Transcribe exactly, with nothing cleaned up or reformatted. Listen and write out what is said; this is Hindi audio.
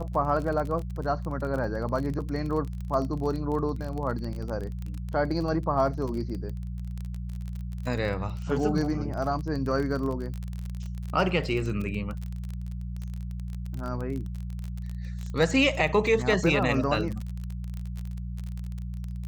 पहाड़ का इलाका पचास किलोमीटर का रह जाएगा, बाकी जो प्लेन रोड फालतू बोरिंग रोड होते हैं वो हट जाएंगे सारे। स्टार्टिंग तुम्हारी पहाड़ से होगी सीधे। अरे वाह, थकोगे भी नहीं, आराम से एंजॉय भी कर लोगे। और क्या चाहिए जिंदगी में। हाँ भाई। वैसे ये एको केव कैसी है नैनीताल?